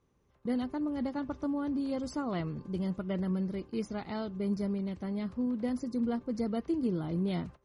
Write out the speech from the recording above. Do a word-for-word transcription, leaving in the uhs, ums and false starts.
dan akan mengadakan pertemuan di Yerusalem dengan Perdana Menteri Israel Benjamin Netanyahu dan sejumlah pejabat tinggi lainnya.